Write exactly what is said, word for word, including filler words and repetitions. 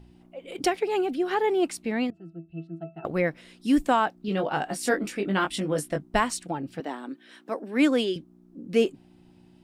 Doctor Yang, have you had any experiences with patients like that where you thought, you know, a, a certain treatment option was the best one for them, but really they